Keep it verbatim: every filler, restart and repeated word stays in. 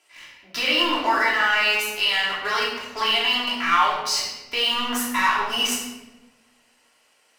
Getting organized and really planning out things at least